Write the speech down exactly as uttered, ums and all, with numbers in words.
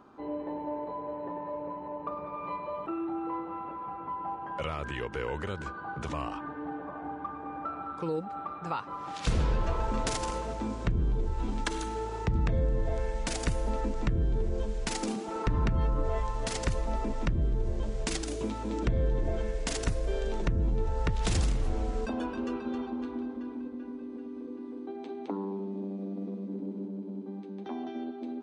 Rádio Beograd dva. Klub dva.